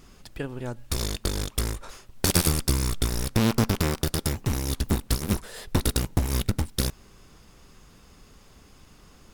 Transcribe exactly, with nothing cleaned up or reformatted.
Первый ряд.